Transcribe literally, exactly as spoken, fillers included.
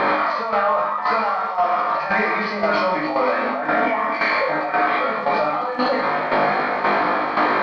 So now, so now, uh, have you, you've seen our show before then, right? Yeah.